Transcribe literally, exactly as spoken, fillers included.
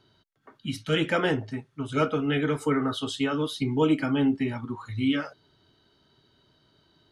Históricamente, los gatos negros fueron asociados simbólicamente a brujería.